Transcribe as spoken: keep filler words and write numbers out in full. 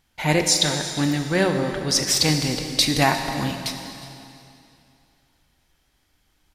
had its start when the railroad was extended to that point.